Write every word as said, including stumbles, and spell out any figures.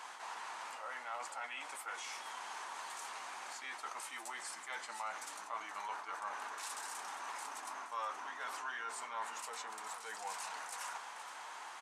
Alright, now it's time to eat the fish. See, it took a few weeks to catch them. I probably even look different. But we got three, that's enough, especially with this big one.